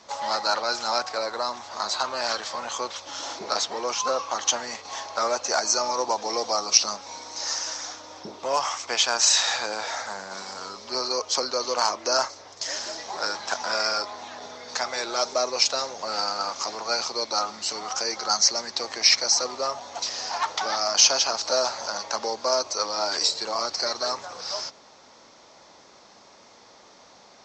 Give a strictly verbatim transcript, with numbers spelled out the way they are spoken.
و در وزن نود کیلوگرم از همه حریفان خود دست بالا شده پرچم دولت عزیز ما رو با بالا برداشتم. ما پیش از سال دو هزار و هفده کمی علت برداشتم، قبرغه خود در مسابقه گرند اسلم توکیو شکسته بودم و شش هفته تبابت و استراحت کردم.